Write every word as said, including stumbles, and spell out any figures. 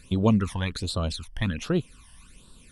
a wonderful exercise of penetration.